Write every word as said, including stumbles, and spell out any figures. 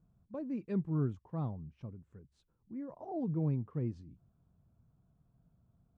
"By the Emperor's crown," shouted Fritz, "we are all going crazy!"